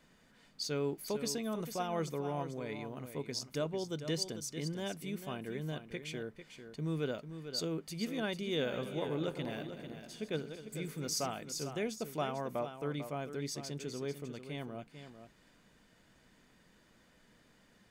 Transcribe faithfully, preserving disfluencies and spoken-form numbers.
So focusing so, on the flowers on the, the flowers wrong way, the wrong you want to focus double, focus the, double distance the distance in that viewfinder, in that, in that picture, in that picture to move it up. Move it up. So to give so you an idea of idea what we're looking at, looking at took a view from the side. So there's the flower about thirty-five, thirty-six inches away from the camera.